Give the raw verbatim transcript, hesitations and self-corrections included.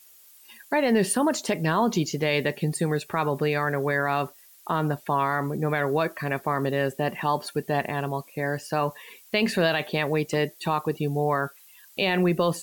Right. And there's so much technology today that consumers probably aren't aware of on the farm, no matter what kind of farm it is, that helps with that animal care. So thanks for that. I can't wait to talk with you more. And we both